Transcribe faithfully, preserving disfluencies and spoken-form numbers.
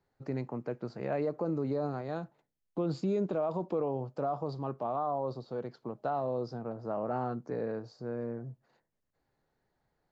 tienen contactos allá. Ya cuando llegan allá, consiguen trabajo, pero trabajos mal pagados o sobreexplotados en restaurantes. eh,